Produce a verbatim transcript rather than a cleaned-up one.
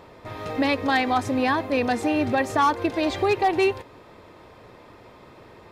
महकमा मौसमियात ने मज़ीद बरसात की पेशगोई कर दी।